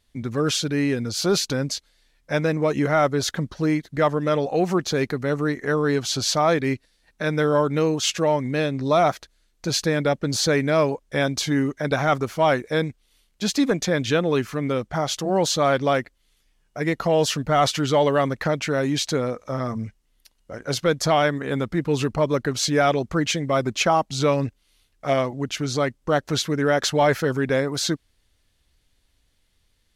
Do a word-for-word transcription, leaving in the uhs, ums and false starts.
diversity and assistance. And then what you have is complete governmental overtake of every area of society. And there are no strong men left to stand up and say no and to and to have the fight. And just even tangentially from the pastoral side, like I get calls from pastors all around the country. I used to, um, I spent time in the People's Republic of Seattle preaching by the CHOP zone, uh, which was like breakfast with your ex-wife every day. It was super.